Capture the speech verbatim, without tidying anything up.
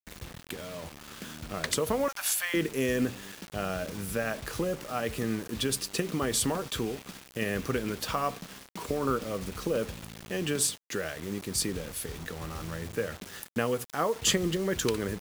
Go. All right, so if I wanted to fade in uh, that clip, I can just take my Smart Tool and put it in the top corner of the clip and just drag, and you can see that fade going on right there. Now, without changing my tool, I'm going to hit